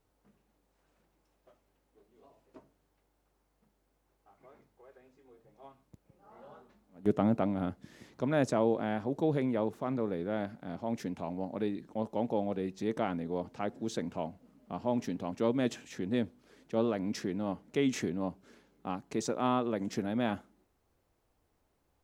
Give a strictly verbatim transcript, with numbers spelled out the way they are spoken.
各位弟兄姊妹平安。要等一等啊！咁咧就誒好高興又翻到嚟咧誒康全堂喎。我哋我講過我哋自己家人嚟嘅喎，太古城堂啊康全堂，仲有咩傳添？仲有靈傳喎、基傳喎。啊，其實啊靈傳係咩啊？